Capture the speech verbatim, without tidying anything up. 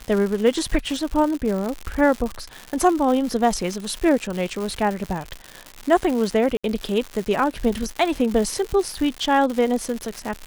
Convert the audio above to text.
There were religious pictures upon the bureau, prayer books, and some volumes of essays of a spiritual nature were scattered about. Nothing was there to indicate that the occupant was anything but a simple, sweet child of innocence, except